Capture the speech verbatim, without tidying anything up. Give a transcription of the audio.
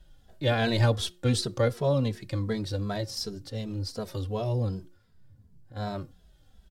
yeah, it only helps boost the profile, and if you can bring some mates to the team and stuff as well, and um,